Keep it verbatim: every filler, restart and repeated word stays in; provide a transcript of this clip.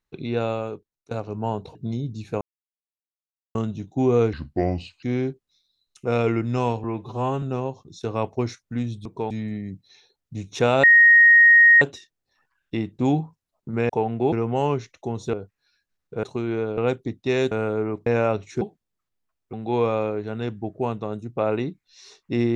Il y a carrément entre ethnies différentes. Donc du coup, heu, je pense que, heu, le nord, le grand nord se rapproche plus du Con du du Tchad et tout, mais Congo, vraiment, je te conseille, être, heu, peut-être, heu, le actuel Congo, heu, j'en ai beaucoup entendu parler et